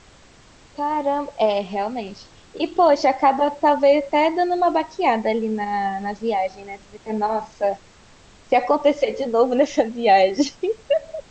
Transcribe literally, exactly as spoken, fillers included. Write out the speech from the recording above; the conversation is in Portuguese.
Caramba, é, realmente. E, poxa, acaba talvez até dando uma baqueada ali na, na viagem, né? Você fica, nossa, se acontecer de novo nessa viagem.